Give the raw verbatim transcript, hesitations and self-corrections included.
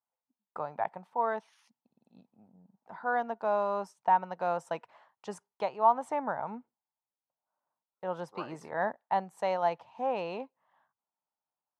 going back and forth, y- her and the ghost, them and the ghost, like just get you all in the same room. It'll just be Right. easier and say like, "Hey,